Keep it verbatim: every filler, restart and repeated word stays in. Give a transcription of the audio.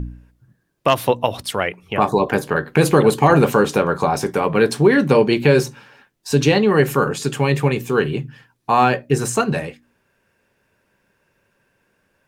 Buffalo. Oh, that's right. Yeah. Buffalo, Pittsburgh. Pittsburgh was part of the first ever Classic, though. But it's weird, though, because so January first of twenty twenty-three uh, is a Sunday.